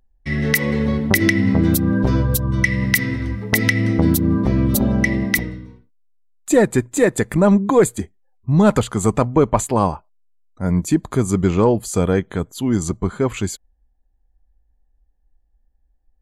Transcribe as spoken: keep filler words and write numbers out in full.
«Тятя, тятя, к нам гости! Матушка за тобой послала!» Антипка забежал в сарай к отцу и, запыхавшись,